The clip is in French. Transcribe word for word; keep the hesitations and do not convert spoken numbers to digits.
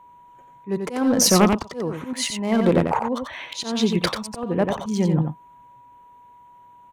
Le terme se rapportait aux fonctionnaires de la cour chargés du transport de l'approvisionnement.